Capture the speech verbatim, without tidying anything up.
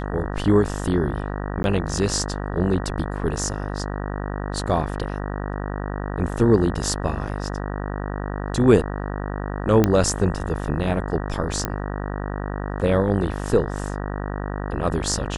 or pure theory meant exist only to be criticized, scoffed at, and thoroughly despised. To wit, no less than to the fanatical parson, they are only filth and other such